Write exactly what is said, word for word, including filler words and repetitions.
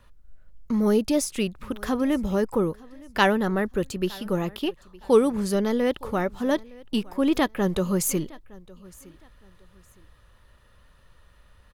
মই এতিয়া street food খাবলৈ ভয় কৰোঁ কাৰণ আমাৰ প্ৰতিৱেশীগৰাকীয়ে সৰু ভোজনালয়ত খোৱাৰ ফলত ই কলিত আক্ৰান্ত হৈছিল।